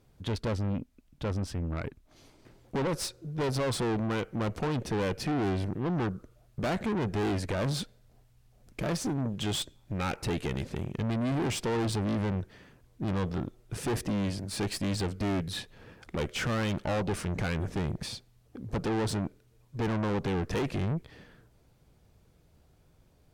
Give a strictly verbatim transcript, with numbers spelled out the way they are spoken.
just doesn't doesn't seem right. Well, that's that's also my, my point to that too. Is remember back in the days, guys, guys didn't just not take anything. I mean, you hear stories of even, you know, the fifties and sixties of dudes like trying all different kind of things, but there wasn't. They don't know what they were taking.